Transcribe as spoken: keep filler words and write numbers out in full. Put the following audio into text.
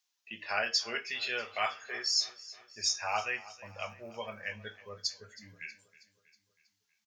Die teils rötliche Rhachis ist haarig und am oberen Ende kurz geflügelt.